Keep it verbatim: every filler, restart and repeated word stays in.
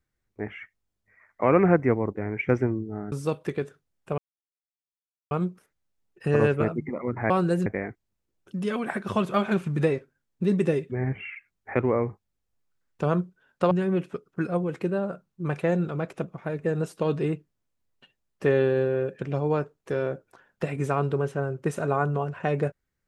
ماشي. اولا هاديه برضه يعني مش لازم. بالظبط كده. تمام. آه خلاص ما بقى. دي كده اول حاجه طبعا لازم. يعني. دي اول حاجه خالص، اول حاجه في البدايه. دي البدايه. ماشي حلو قوي. تمام. طبعا نعمل في في الاول كده مكان او مكتب او حاجه كده الناس تقعد ايه، ت... اللي هو ت... تحجز عنده مثلا، تسال عنه عن حاجه.